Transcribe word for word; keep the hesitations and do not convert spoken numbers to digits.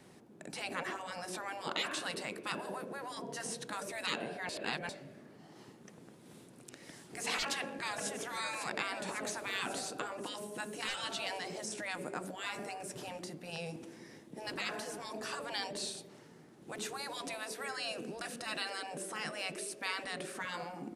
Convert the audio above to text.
take on how long the sermon will actually take, but we, we will just go through that here today. Because Hatchett goes through and talks about um, both the theology and the history of, of why things came to be. In the baptismal covenant, which we will do, is really lifted and then slightly expanded from